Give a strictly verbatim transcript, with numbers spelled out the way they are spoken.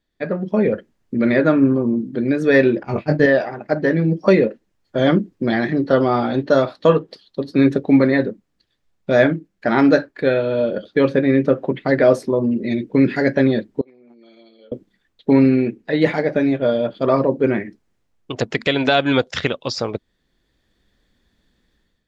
ادم مخير. بني ادم بالنسبه ل- على حد على حد يعني مخير. فاهم يعني انت ما انت اخترت اخترت ان انت تكون بني ادم. فاهم كان عندك آه، اختيار تاني ان انت تكون حاجه اصلا، يعني تكون حاجه تانية، تكون آه، تكون اي حاجه تانية خلقها ربنا يعني. انت بتتكلم ده قبل ما تتخلق اصلا.